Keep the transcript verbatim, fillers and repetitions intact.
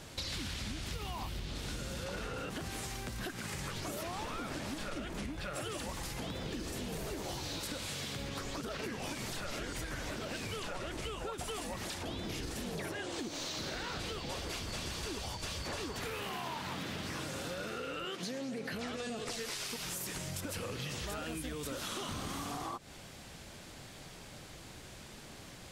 準備完了だ。完了だ。